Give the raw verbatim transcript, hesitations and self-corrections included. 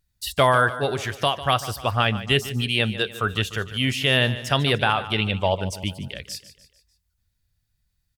start? What was your thought process behind this medium that for distribution? Tell me about getting involved in speaking gigs.